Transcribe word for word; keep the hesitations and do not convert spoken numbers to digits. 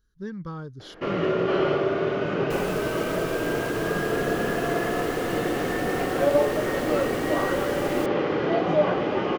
then by the Spirit.